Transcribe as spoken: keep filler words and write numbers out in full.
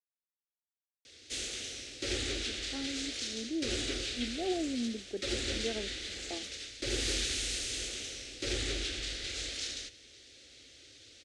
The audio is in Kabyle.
Yella wayen nebded lliɣ deg